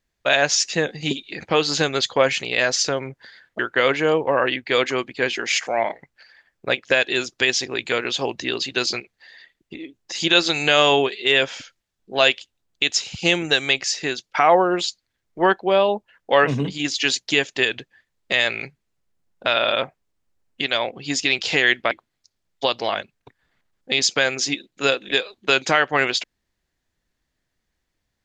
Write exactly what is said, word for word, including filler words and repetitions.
asks him, he poses him this question. He asks him, "You're Gojo, or are you Gojo because you're strong?" Like that is basically Gojo's whole deal. Is he doesn't he, he doesn't know if like it's him that makes his powers work well, or if Hmm. he's just gifted and uh you know he's getting carried by bloodline. And he spends he, the, the the entire point of his